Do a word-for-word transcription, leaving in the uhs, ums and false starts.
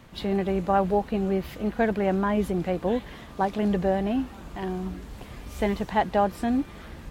Opportunity by walking with incredibly amazing people like Linda Burney, um, Senator Pat Dodson,